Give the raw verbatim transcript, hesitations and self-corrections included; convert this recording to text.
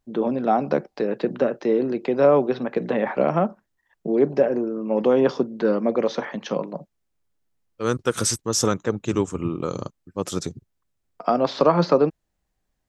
الدهون اللي عندك ت- تبدأ تقل كده، وجسمك يبدأ يحرقها، ويبدأ الموضوع ياخد مجرى صحي إن شاء الله. طب انت خسيت مثلا كام كيلو في ال- في الفترة دي؟ أنا الصراحة استخدمت